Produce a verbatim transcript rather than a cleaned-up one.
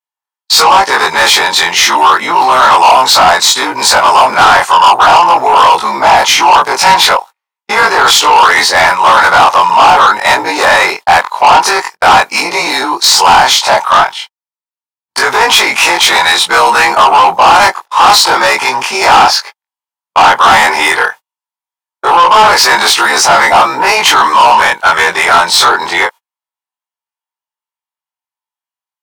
Selective admissions ensure you learn alongside students and alumni from around the world who match your potential. Hear their stories and learn about the modern M B A at quantic.edu slash TechCrunch. DaVinci Kitchen is building a robotic pasta-making kiosk. By Brian Heater. The robotics industry is having a major moment amid the uncertainty